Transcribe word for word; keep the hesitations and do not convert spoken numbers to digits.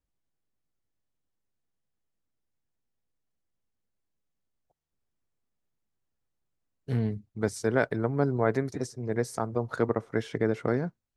امم بس لا، اللي هم المعيدين بتحس ان لسه عندهم خبرة فريش كده شوية.